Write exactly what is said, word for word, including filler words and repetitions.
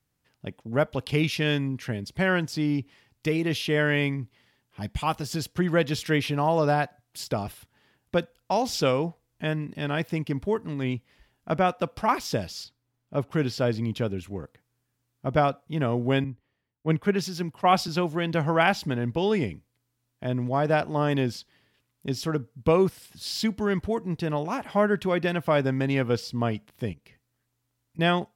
like replication, transparency, data sharing, hypothesis pre-registration, all of that stuff. But also, and, and I think importantly, about the process of criticizing each other's work. About, you know, when when criticism crosses over into harassment and bullying, and why that line is is sort of both super important and a lot harder to identify than many of us might think. Now,